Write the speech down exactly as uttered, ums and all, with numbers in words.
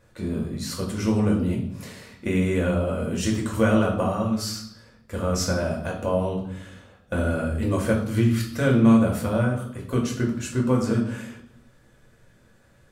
qu'il sera toujours le mien. Et euh, j'ai découvert la basse grâce à, à Paul. Euh, il m'a fait vivre tellement d'affaires. Écoute, je peux, je peux pas dire...